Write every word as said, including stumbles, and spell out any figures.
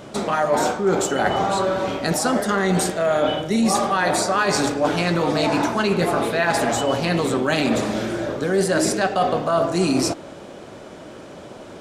spiral screw extractors. And sometimes uh, these five sizes will handle maybe twenty different fasteners, so it handles a range. There is a step up above these.